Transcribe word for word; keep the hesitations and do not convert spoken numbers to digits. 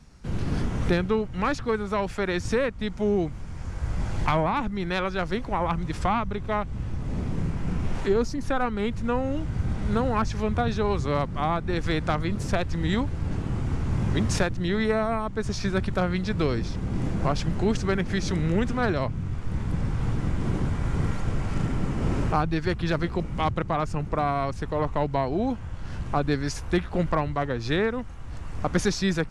tendo mais coisas a oferecer, tipo alarme, né? Ela já vem com alarme de fábrica. Eu sinceramente não, não acho vantajoso. A A D V tá vinte e sete mil e a P C X aqui tá vinte e dois. Eu acho um custo-benefício muito melhor. A A D V aqui já vem com a preparação para você colocar o baú. A A D V você tem que comprar um bagageiro. A P C X aqui